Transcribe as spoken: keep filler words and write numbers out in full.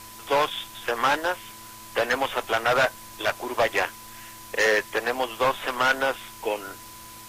dos semanas tenemos aplanada la curva ya. Eh, tenemos dos semanas con